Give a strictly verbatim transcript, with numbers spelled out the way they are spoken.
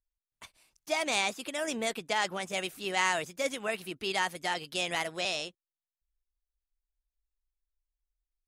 Dumbass, you can only milk a dog once every few hours. It doesn't work if you beat off a dog again right away.